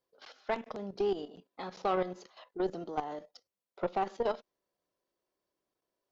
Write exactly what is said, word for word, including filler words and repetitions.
Franklin Dee and Florence Rosenblatt, Professor of